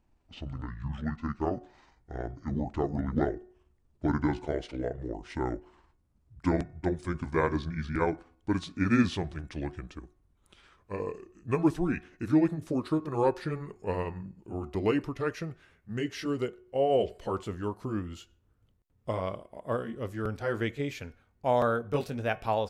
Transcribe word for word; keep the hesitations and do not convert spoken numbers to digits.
something they usually take out, um, it worked out really well. But it does cost a lot more, so don't don't think of that as an easy out, but it's, it is something to look into. Uh, number three, if you're looking for trip interruption um, or delay protection, make sure that all parts of your cruise, uh, are, of your entire vacation, are built into that policy.